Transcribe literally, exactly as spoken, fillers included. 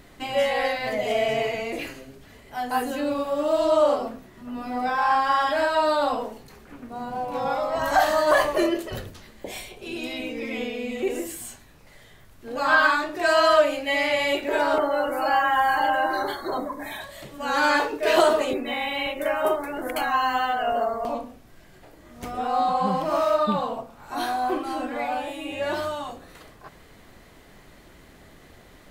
Verde, azul, morado, marron y gris, blanco y negro, rosado, blanco y negro, rosado, rojo, amarillo.